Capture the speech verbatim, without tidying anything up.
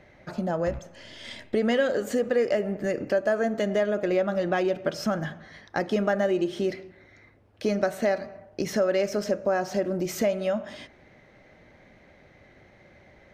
Página web. Primero, siempre eh, tratar de entender lo que le llaman el buyer persona, a quién van a dirigir, quién va a ser, y sobre eso se puede hacer un diseño.